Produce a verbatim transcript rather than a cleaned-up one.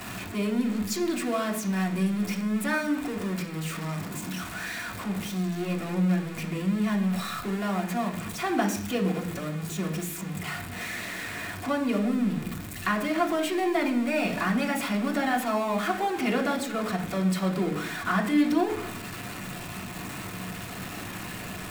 냉이 무침도 좋아하지만 냉이 된장국을 되게 좋아하거든요. 고기에 넣으면 그 냉이 향이 확 올라와서 참 맛있게 먹었던 기억이 있습니다. 권영훈님, 아들 학원 쉬는 날인데 아내가 잘못 알아서 학원 데려다 주러 갔던 저도 아들도